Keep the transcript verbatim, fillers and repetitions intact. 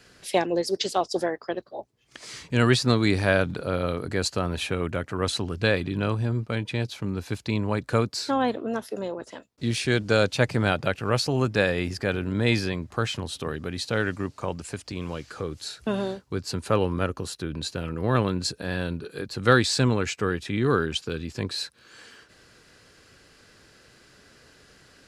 families, which is also very critical. You know, recently we had uh, a guest on the show, Doctor Russell Ledet. Do you know him by any chance from the fifteen White Coats? No, I'm not familiar with him. You should uh, check him out, Doctor Russell Ledet. He's got an amazing personal story, but he started a group called the fifteen White Coats mm-hmm. with some fellow medical students down in New Orleans, and it's a very similar story to yours, that he thinks